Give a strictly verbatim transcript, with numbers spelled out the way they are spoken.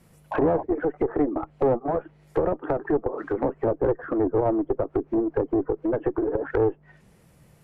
Χρειάζεται ίσως και χρήμα. Όμως, τώρα που θα έρθει ο πολιτισμός και θα τρέξουν οι δρόμοι και τα αυτοκίνητα και οι φωτεινές εκδηλώσεις,